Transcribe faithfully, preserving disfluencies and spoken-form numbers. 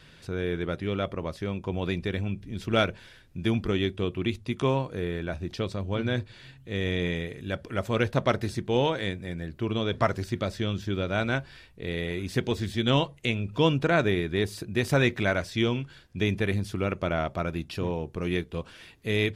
Se debatió la aprobación como de interés insular de un proyecto turístico, eh, Las Dichosas Wellness. Eh, la, la Foresta participó en, en el turno de participación ciudadana eh, y se posicionó en contra de, de, de esa declaración de interés insular para, para dicho proyecto. Eh,